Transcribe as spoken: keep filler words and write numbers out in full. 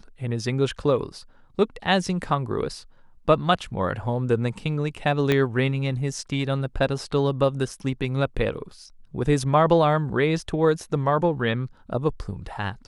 in his English clothes, looked as incongruous, but much more at home than the kingly cavalier reining in his steed on the pedestal above the sleeping leperos, with his marble arm raised towards the marble rim of a plumed hat.